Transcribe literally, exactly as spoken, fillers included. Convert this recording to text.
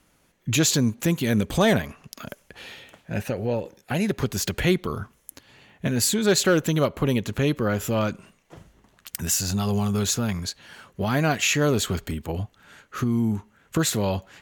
just in thinking and the planning, and I thought, well, I need to put this to paper. And as soon as I started thinking about putting it to paper, I thought, this is another one of those things. Why not share this with people who, first of all,